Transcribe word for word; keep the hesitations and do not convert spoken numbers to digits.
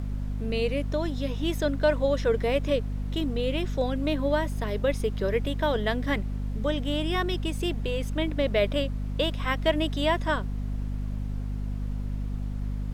मेरे तो यही सुनकर होश उड़ गए थे कि मेरे फोन में हुआ साइबर सिक्योरिटी का उल्लंघन बुल्गारिया में किसी बेसमेंट में बैठे एक हैकर ने किया था।